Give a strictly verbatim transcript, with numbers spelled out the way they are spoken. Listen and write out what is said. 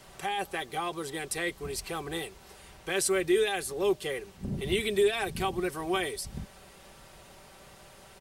path that gobbler's going to take when he's coming in. Best way to do that is to locate him. And you can do that a couple different ways.